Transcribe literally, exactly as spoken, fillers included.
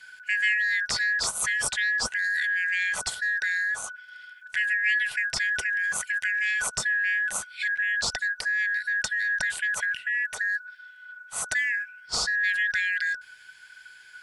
They were changed so strangely in the last few days that the wonderful gentleness of the last two months had merged again into indifference and cruelty. Still, she never doubted.